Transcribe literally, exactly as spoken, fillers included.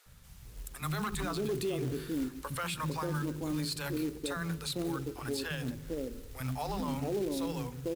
In November two thousand fifteen, professional climber Willie Steck turned the sport on its head when all alone, solo,